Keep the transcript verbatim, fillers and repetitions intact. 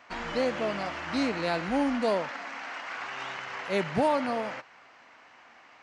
devono dirle al mondo: è buono